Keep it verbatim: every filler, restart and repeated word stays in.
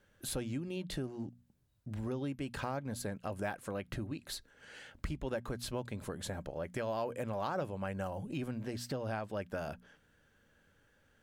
So you need to really be cognizant of that for like two weeks. People that quit smoking, for example, like they'll, and a lot of them I know, even they still have like the